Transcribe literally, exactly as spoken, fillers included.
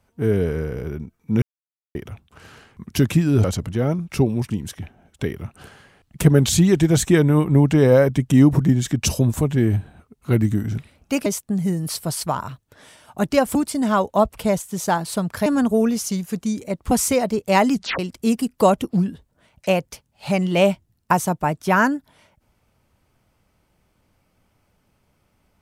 øh, stater. Tyrkiet og Aserbajdsjan, to muslimske stater. Kan man sige, at det, der sker nu, nu det er, at det geopolitiske trumfer det religiøse? Det er kristenhedens forsvar. Og der Putin har jo opkastet sig, som kan man roligt sige, fordi at på ser det ærligt talt ikke godt ud, at han lader Aserbajdsjan